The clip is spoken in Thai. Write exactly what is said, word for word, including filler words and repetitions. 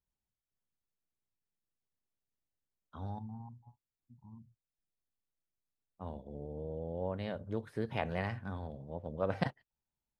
อ๋อโอ้โหเนี่ยยุคซื้อแผ่นเลยนะโอ้โหผมก็